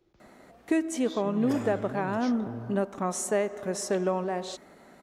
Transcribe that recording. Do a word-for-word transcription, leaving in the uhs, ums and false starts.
Que dirons-nous d'Abraham, notre ancêtre selon la chair?